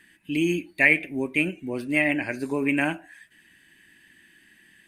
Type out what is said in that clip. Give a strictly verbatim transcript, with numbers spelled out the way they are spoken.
Lee tight voting, Bosnia and Herzegovina